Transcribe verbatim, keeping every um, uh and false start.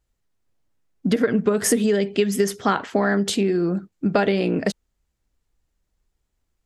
different books. So he like gives this platform to budding